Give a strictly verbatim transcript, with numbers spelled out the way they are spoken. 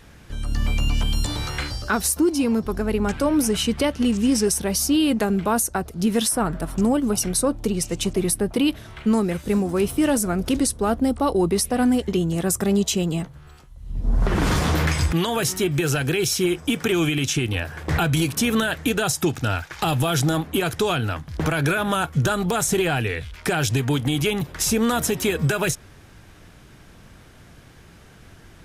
А в студии мы поговорим о том, защитят ли визы с Россией Донбасс от диверсантов. ноль восемьсот триста четыреста три, номер прямого эфира, звонки бесплатные по обе стороны линии разграничения. Новости без агрессии и преувеличения. Объективно и доступно. О важном и актуальном. Программа «Донбасс Реалии». Каждый будний день с семнадцати до восьмнадцати.